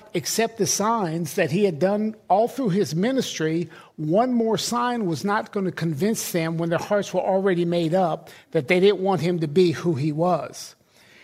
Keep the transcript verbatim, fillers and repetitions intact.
accept the signs that he had done all through his ministry, one more sign was not going to convince them when their hearts were already made up that they didn't want him to be who he was.